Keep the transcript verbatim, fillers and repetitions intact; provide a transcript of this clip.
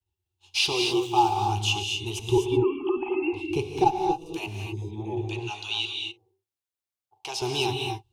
Sciogli i farmaci nel tuo vino, che cazzo penni, pennato ieri. Casa mia